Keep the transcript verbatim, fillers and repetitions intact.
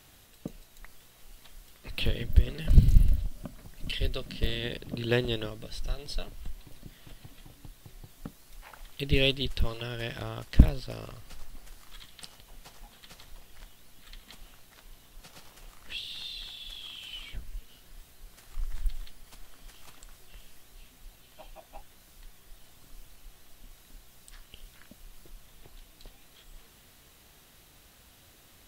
Ok, bene. Credo che di legno ne ho abbastanza. E direi di tornare a casa.